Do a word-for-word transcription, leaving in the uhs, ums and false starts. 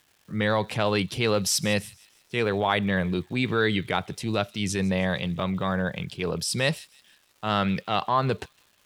Merrill Kelly, Caleb Smith, Taylor Widener, and Luke Weaver. You've got the two lefties in there in Bumgarner and Caleb Smith. Um, uh, on the